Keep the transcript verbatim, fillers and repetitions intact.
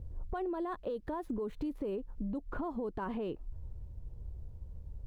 पण मला एकाच गोष्टीचे दुःख होत आहे.